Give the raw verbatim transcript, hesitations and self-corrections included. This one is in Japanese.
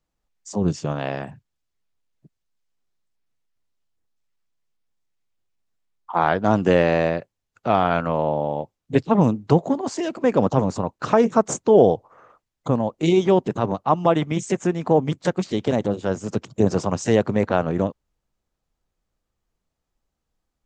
そうですよね。はい。なんで、あの、で、多分、どこの製薬メーカーも多分その開発と、この営業って多分あんまり密接にこう密着していけないと私はずっと聞いてるんですよ。その製薬メーカーのいろ